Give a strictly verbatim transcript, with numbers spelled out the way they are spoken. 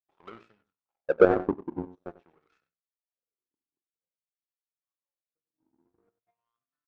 Solution, adapt to the new situation.